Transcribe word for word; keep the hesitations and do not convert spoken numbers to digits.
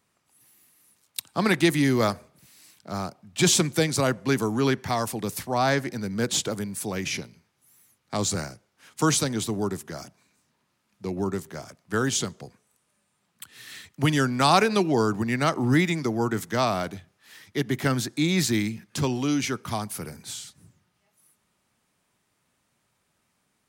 I'm going to give you uh, uh, just some things that I believe are really powerful to thrive in the midst of inflation. How's that? First thing is the Word of God. The Word of God. Very simple. When you're not in the Word, when you're not reading the Word of God, it becomes easy to lose your confidence.